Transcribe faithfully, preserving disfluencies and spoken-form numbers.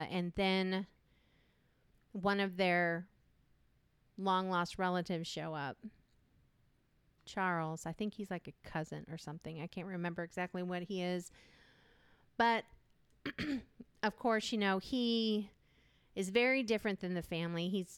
and then one of their long lost relatives show up. Charles, I think he's like a cousin or something. I can't remember exactly what he is. But of course, you know, he is very different than the family. He's